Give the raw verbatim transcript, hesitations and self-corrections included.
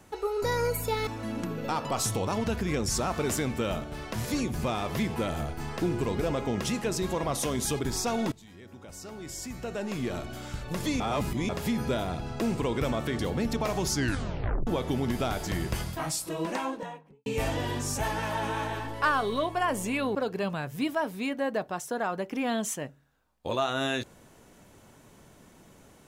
Abundância. A Pastoral da Criança apresenta Viva a Vida, um programa com dicas e informações sobre saúde, educação e cidadania. Viva a Vida, um programa feito realmente para você, sua comunidade. Pastoral da Criança. Alô Brasil, programa Viva a Vida da Pastoral da Criança. Olá, Ângela.